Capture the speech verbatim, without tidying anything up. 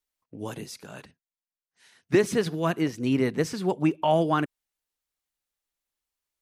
what is good. This is what is needed. This is what we all want to